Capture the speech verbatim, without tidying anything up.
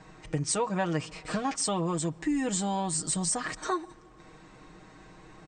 Je bent zo geweldig glad, zo, zo puur, zo, zo zacht. Oh.